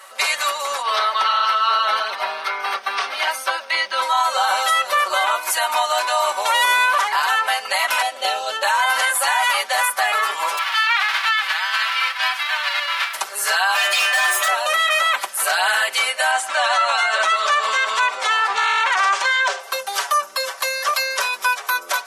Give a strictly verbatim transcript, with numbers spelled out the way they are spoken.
Іду лама, я собі думала, хлопця молодого, а мене, мене удали за діда старого. За діда старого, за діда старого.